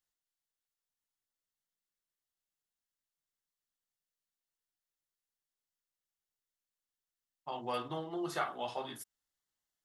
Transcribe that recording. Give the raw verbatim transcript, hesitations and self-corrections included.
啊，我弄弄想过好几次。